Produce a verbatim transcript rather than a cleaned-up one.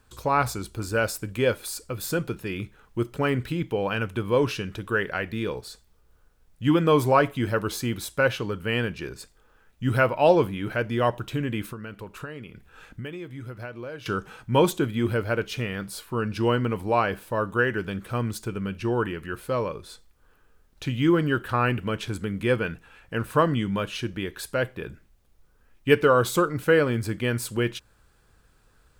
classes possess the gifts of sympathy with plain people and of devotion to great ideals. You and those like you have received special advantages. You have, all of you, had the opportunity for mental training. Many of you have had leisure. Most of you have had a chance for enjoyment of life far greater than comes to the majority of your fellows. To you and your kind much has been given, and from you much should be expected. Yet there are certain failings against which